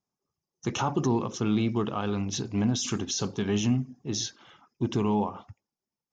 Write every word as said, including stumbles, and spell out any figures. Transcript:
The capital of the Leeward Islands Administrative Subdivision is Uturoa.